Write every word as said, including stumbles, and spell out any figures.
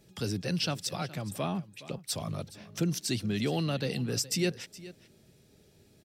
Präsidentschaftswahlkampf war. Ich glaube, zweihundertfünfzig Millionen hat er investiert.